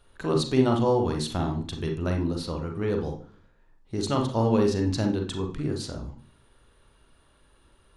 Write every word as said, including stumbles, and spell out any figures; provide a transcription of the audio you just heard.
Colours be not always found to be blameless or agreeable. He is not always intended to appear so.